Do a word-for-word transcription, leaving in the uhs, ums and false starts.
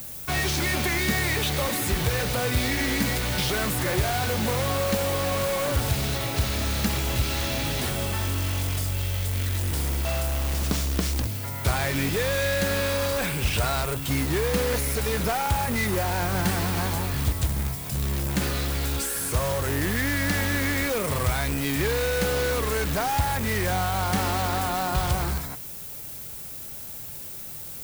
Что в себе таит женская любовь. Тайные, жаркие свидания, ссоры, ранние рыдания.